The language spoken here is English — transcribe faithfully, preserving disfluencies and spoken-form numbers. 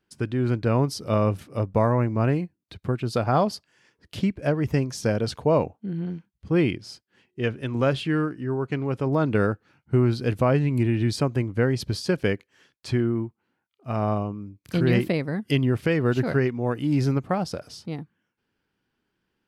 the do's and don'ts of, of borrowing money to purchase a house. Keep everything status quo, mm-hmm. please. If unless you're you're working with a lender who's advising you to do something very specific to um, create in your favor, in your favor sure. to create more ease in the process. Yeah.